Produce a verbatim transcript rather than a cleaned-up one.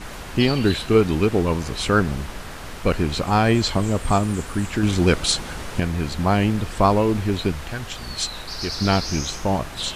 He understood little of the sermon, but his eyes hung upon the preacher's lips, and his mind followed his intentions, if not his thoughts.